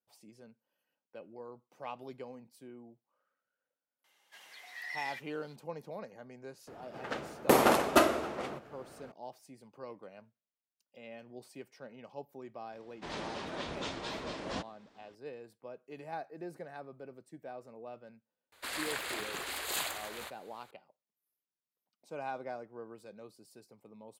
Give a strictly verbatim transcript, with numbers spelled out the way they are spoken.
season that we're probably going to have here in twenty twenty. I mean, this I, I just started in-person off-season program, and we'll see if train. You know, hopefully by late July on as is, but it ha- it is going to have a bit of a two thousand eleven feel to it uh, with that lockout. So to have a guy like Rivers that knows the system for the most